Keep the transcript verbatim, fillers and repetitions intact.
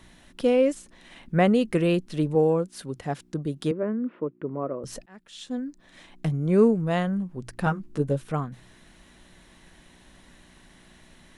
case, many great rewards would have to be given for tomorrow's action, and new men would come to the front.